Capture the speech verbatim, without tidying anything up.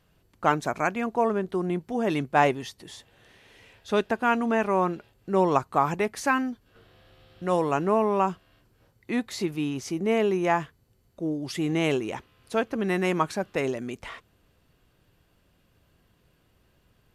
Kansanradion kolmen tunnin puhelinpäivystys. Soittakaa numeroon nolla kahdeksan nolla nolla yksi viisi neljä kuusi neljä. Soittaminen ei maksa teille mitään.